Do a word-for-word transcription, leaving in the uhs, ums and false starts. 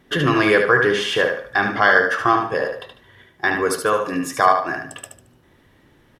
Originally a British ship, Empire Trumpet, and was built in Scotland.